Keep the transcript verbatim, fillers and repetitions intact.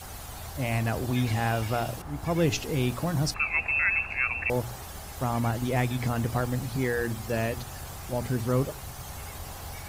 and uh, we have uh, we published a Cornhusker from uh, the AggieCon department here that Walters wrote